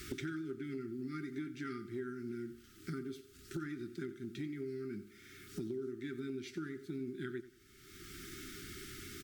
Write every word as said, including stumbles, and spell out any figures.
Carol are doing a mighty good job here, and uh, I just pray that they'll continue on, and the Lord will give them the strength and everything.